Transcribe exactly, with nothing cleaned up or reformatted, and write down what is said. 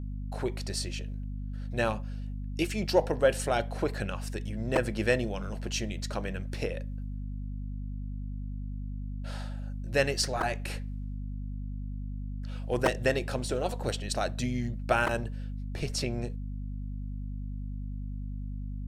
quick decision. Now, if you drop a red flag quick enough that you never give anyone an opportunity to come in and pit, then it's like, or then, then it comes to another question. It's like, do you ban pitting